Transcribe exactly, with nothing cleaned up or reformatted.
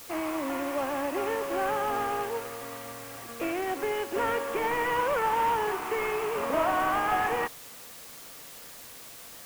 What is love if it's not guaranteed?